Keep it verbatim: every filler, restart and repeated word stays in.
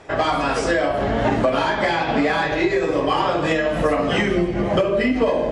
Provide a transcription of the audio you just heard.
By myself, but I got the ideas, a lot of them from you, the people.